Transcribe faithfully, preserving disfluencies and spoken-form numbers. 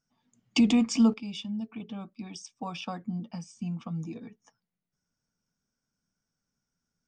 Due to its location, the crater appears foreshortened as seen from the Earth.